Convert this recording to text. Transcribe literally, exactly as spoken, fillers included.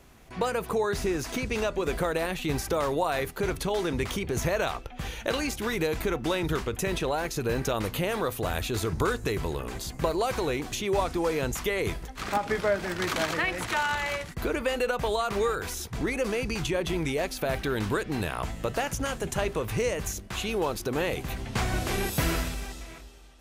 But of course, his keeping up with a Kardashian star wife could have told him to keep his head up. At least Rita could have blamed her potential accident on the camera flashes or birthday balloons. But luckily, she walked away unscathed. Happy birthday, Rita. Thanks, guys. Could have ended up a lot worse. Rita may be judging the X Factor in Britain now, but that's not the type of hits she wants to make.